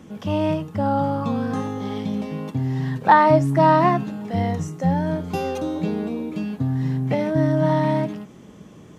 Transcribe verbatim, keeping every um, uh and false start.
Can't go on. Life's got the best of you.